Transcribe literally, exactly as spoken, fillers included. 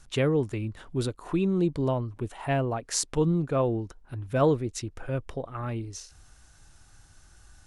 Geraldine was a queenly blonde with hair like spun gold and velvety purple eyes.